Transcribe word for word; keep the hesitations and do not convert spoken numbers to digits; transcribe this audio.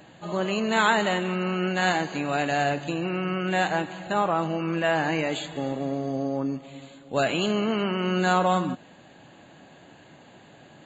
فضل على الناس ولكن أكثرهم لا يشكرون وإن رب